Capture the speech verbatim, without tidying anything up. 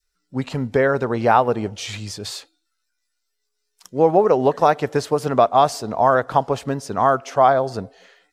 we can bear the reality of Jesus. Lord, what would it look like if this wasn't about us and our accomplishments and our trials and